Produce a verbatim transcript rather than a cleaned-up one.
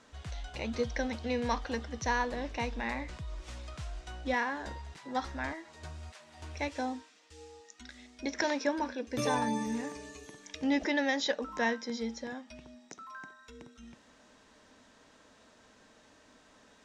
Kijk, dit kan ik nu makkelijk betalen. Kijk maar. Ja, wacht maar. Kijk dan. Dit kan ik heel makkelijk betalen nu. Hè? Nu kunnen mensen ook buiten zitten.